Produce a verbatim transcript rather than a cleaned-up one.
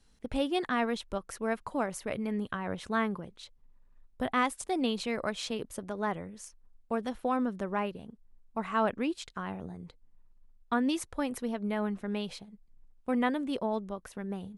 The pagan Irish books were of course written in the Irish language, but as to the nature or shapes of the letters, or the form of the writing, or how it reached Ireland, on these points we have no information, for none of the old books remain.